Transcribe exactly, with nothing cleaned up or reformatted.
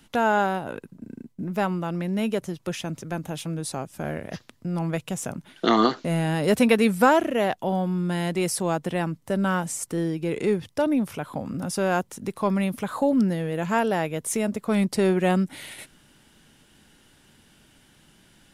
första vändan med negativt börssentiment här som du sa för ett, någon vecka sedan. Uh-huh. Eh, jag tänker att det är värre om det är så att räntorna stiger utan inflation. Alltså att det kommer inflation nu i det här läget, sent i konjunkturen.